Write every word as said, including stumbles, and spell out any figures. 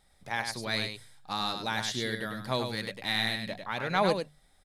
passed away uh, last year during COVID, and I don't know, it